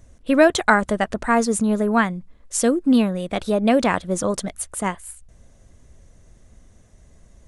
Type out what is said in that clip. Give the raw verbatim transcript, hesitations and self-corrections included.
He wrote to Arthur that the prize was nearly won, so nearly that he had no doubt of his ultimate success.